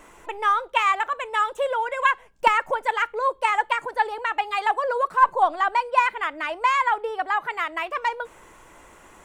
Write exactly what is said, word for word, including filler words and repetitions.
เป็นน้องแกแล้วก็เป็นน้องที่รู้ด้วยว่าแกควรจะรักลูกแกแล้วแกควรจะเลี้ยงมาเป็นไงเราก็รู้ว่าครอบครัวของเราแม่งแย่ขนาดไหนแม่เราดีกับเราขนาดไหนทำไมมึง